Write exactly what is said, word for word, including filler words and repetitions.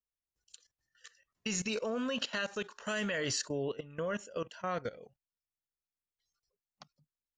It is the only Catholic primary school in North Otago.